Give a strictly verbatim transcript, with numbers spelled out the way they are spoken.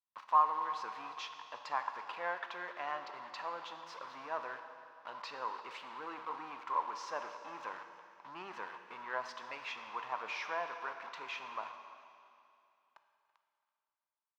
The followers of each attack the character and intelligence of the other until, if you really believed what was said of either, neither, in your estimation, would have a shred of reputation left.